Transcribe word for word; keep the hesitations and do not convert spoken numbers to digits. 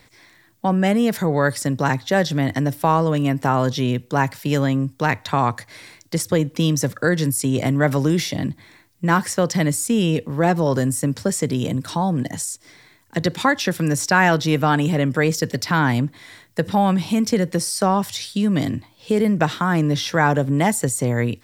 While many of her works in Black Judgment and the following anthology, Black Feeling, Black Talk, displayed themes of urgency and revolution, Knoxville, Tennessee reveled in simplicity and calmness. A departure from the style Giovanni had embraced at the time, the poem hinted at the soft human hidden behind the shroud of necessary